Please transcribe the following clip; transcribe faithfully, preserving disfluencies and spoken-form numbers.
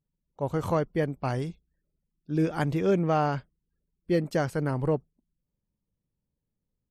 ก็ค่อยๆเปลี่ยนไปหรืออันที่เอิ้นว่าเปลี่ยนจากสนามรบ